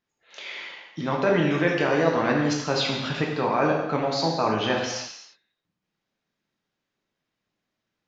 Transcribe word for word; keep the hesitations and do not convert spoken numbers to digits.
Il entame une nouvelle carrière dans l'administration préfectorale, commençant par le Gers.